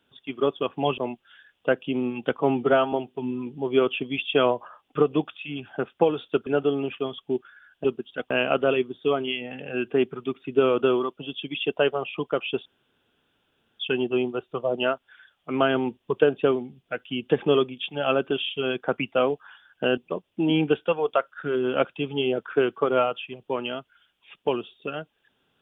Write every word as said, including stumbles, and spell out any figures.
Wrocław Morzą takim, taką bramą, mówię oczywiście o produkcji w Polsce, na Dolnym Śląsku, być tak, a dalej wysyłanie tej produkcji do, do Europy. Rzeczywiście Tajwan szuka przestrzeni do inwestowania. Mają potencjał taki technologiczny, ale też kapitał. No, nie inwestował tak aktywnie jak Korea czy Japonia w Polsce.